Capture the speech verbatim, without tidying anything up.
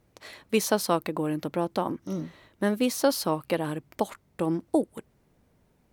Vissa saker går inte att prata om. Mm. Men vissa saker är bortom ord.